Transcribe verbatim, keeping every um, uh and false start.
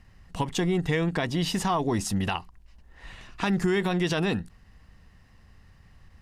법적인 대응까지 시사하고 있습니다. 한 교회 관계자는